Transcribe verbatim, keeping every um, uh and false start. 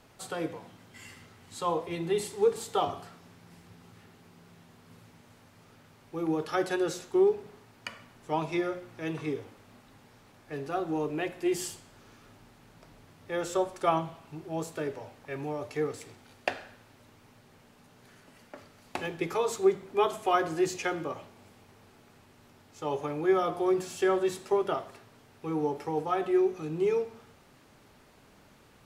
stable. So in this wood stock, we will tighten the screw from here and here, and that will make this airsoft gun more stable and more accuracy. And because we modified this chamber, so when we are going to sell this product, we will provide you a new